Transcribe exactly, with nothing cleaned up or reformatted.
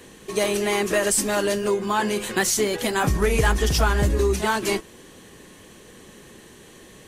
Ain't nothing better smelling new money. Now shit, can I breathe? I'm just trying to do youngin'.